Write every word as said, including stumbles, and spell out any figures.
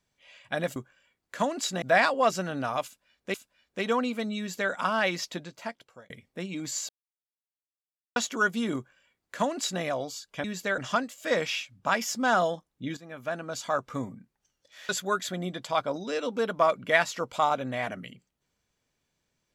And if cone snake, that wasn't enough, they, they don't even use their eyes to detect prey. They use, just to review, cone snails can use their hunt fish by smell using a venomous harpoon. If this works, we need to talk a little bit about gastropod anatomy.